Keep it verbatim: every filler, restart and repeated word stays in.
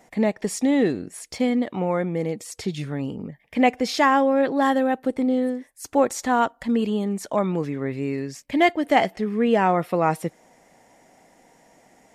Connect the snooze, ten more minutes to dream. Connect the shower, lather up with the news, sports talk, comedians, or movie reviews. Connect with that three-hour philosophy.